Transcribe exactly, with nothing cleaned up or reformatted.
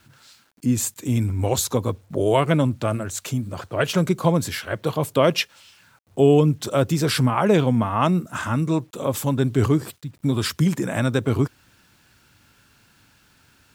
ist in Moskau geboren und dann als Kind nach Deutschland gekommen. Sie schreibt auch auf Deutsch. Und äh, dieser schmale Roman handelt äh, von den berüchtigten oder spielt in einer der berüchtigten